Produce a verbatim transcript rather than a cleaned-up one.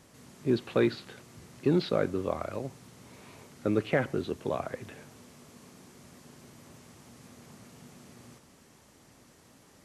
is placed inside the vial and the cap is applied.